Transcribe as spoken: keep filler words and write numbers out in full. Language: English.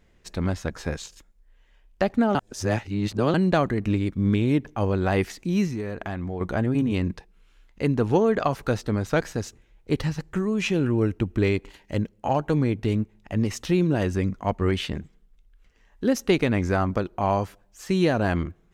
customer success. Technology has undoubtedly made our lives easier and more convenient. In the world of customer success, it has a crucial role to play in automating and streamlining operations. Let's take an example of C R M.